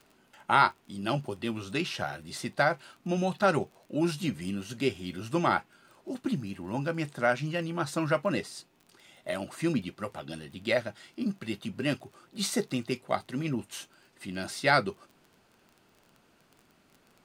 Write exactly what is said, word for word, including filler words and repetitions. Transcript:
Ah, e não podemos deixar de citar Momotaro, Os Divinos Guerreiros do Mar, o primeiro longa-metragem de animação japonês. É um filme de propaganda de guerra em preto e branco de setenta e quatro minutos, financiado